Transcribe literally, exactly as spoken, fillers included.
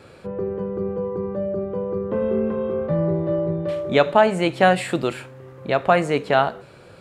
Yapay zeka şudur. Yapay zeka